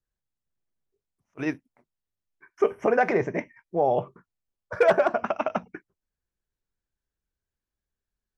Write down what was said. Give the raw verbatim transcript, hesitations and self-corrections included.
それ、そ、それだけですね。もう